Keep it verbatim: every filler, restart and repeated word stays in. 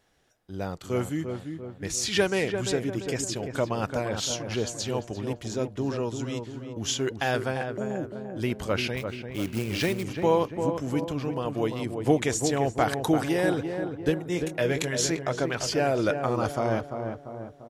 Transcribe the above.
l'entrevue. Mais si jamais vous avez des questions, commentaires, suggestions pour l'épisode d'aujourd'hui ou ceux avant ou les prochains, eh bien, gênez-vous pas, vous pouvez toujours m'envoyer vos questions par courriel. Dominique avec un C à commercial en affaires